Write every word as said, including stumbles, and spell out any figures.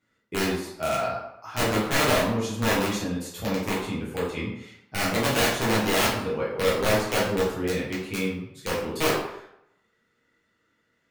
is uh, hydrocarbon, which is more recent. It's twenty thirteen to fourteen. Um, it actually went the opposite way. Where it was Schedule three and it became Schedule two.